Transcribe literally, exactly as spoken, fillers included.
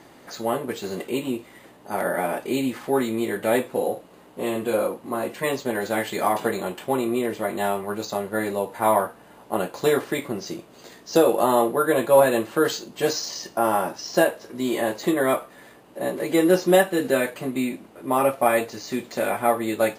X one, which is an eighty or uh, eighty forty meter dipole, and uh, my transmitter is actually operating on twenty meters right now, and we're just on very low power on a clear frequency. So uh, we're going to go ahead and first just uh, set the uh, tuner up. And again, this method uh, can be modified to suit uh, however you'd like